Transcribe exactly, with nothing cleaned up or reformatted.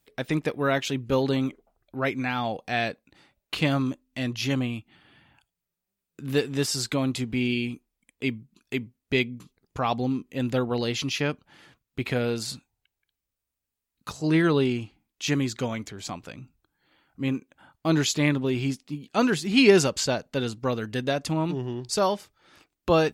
I think that we're actually building right now at Kim and Jimmy. Th- this is going to be a a big problem in their relationship because clearly Jimmy's going through something. I mean, understandably, he's he, under, he is upset that his brother did that to himself, mm-hmm. but